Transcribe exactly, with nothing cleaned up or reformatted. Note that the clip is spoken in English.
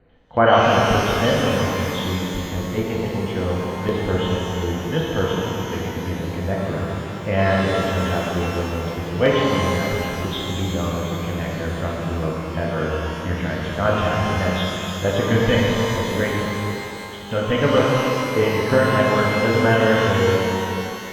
Quite often a person has no agency, and they can show this person to this person, they can be the connector, and it turns out to be a win-win situation, which to be known as a connector from whoever you're trying to contact. And that's, that's a good thing. That's great. So take a look in your current network. It doesn't matter if